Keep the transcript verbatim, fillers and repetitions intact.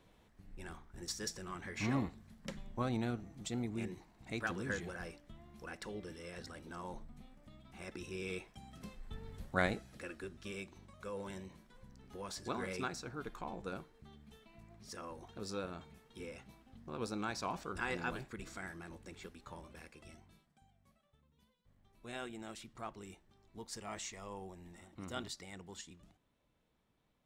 you know, an assistant on her show. Mm. Well, you know, Jimmy, we and hate probably to lose heard you. what I what I told her there. I was like, no, happy here. Right. Got a good gig going. Boss is well, great. Well, it's nice of her to call, though. So it was a yeah. Well, it was a nice offer. I, anyway. I was pretty firm. I don't think she'll be calling back again. Well, you know, she probably looks at our show, and, and mm-hmm. it's understandable. She